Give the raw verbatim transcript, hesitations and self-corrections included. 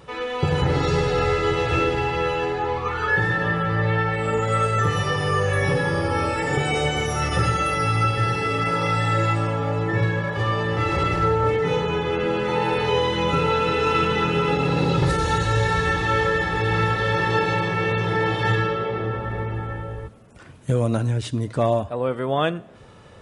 여러분 안녕하십니까? Hello everyone.